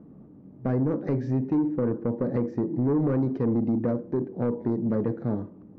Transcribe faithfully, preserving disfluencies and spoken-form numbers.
By not exiting for a proper exit, no money can be deducted or paid by the car.